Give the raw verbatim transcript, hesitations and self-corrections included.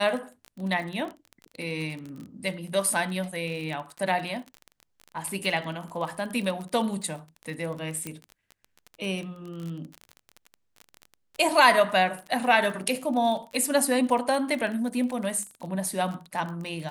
un año, eh, de mis dos años de Australia, así que la conozco bastante y me gustó mucho, te tengo que decir. Eh, es raro Perth, es raro, porque es como, es una ciudad importante, pero al mismo tiempo no es como una ciudad tan mega.